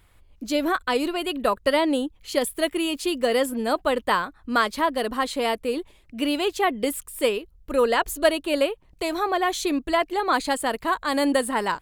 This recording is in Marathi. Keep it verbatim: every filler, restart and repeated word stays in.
जेव्हा आयुर्वेदिक डॉक्टरांनी शस्त्रक्रियेची गरज न पडता माझ्या गर्भाशयातील ग्रीवेच्या डिस्कचे प्रोलॅप्स बरे केले तेव्हा मला शिंपल्यातल्या माशासारखा आनंद झाला.